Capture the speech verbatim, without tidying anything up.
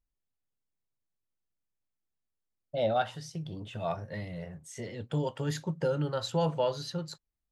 É, eu acho o seguinte, ó, é, cê- eu tô, tô escutando na sua voz o seu discurso.